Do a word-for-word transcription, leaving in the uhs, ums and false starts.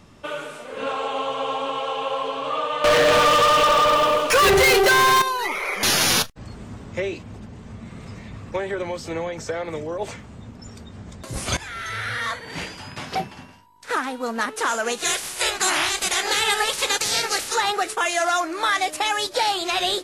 Hey, want to hear the most annoying sound in the world? I will not tolerate your single-handed annihilation of the English language for your own monetary gain, Eddie!